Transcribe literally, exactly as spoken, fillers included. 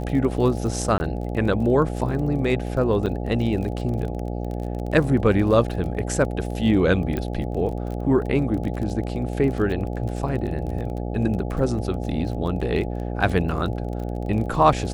beautiful as the sun, and a more finely made fellow than any in the kingdom. Everybody loved him, except a few envious people, who were angry because the king favored and confided in him, and in the presence of these, one day, Avenant incautiously